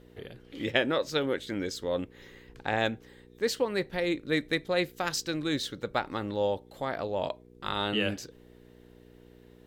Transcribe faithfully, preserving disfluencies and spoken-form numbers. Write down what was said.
Yeah, yeah, not so much in this one. Um, this one they pay they, they play fast and loose with the Batman lore quite a lot, and yeah.